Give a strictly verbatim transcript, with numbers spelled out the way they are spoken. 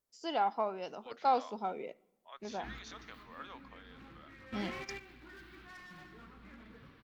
私聊皓月的话，告诉皓月，对吧？骑一个小铁盒就可以，对吧？嗯。